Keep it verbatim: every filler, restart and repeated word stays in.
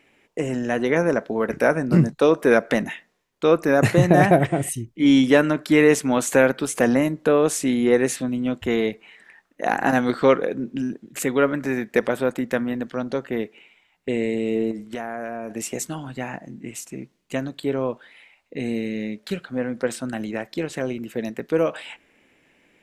En la llegada de la pubertad en donde todo te da pena. Todo te da pena Sí. y ya no quieres mostrar tus talentos y eres un niño que a, a lo mejor, eh, l- seguramente te te pasó a ti también de pronto que eh, ya decías, no, ya, este, ya no quiero, eh, quiero cambiar mi personalidad, quiero ser alguien diferente, pero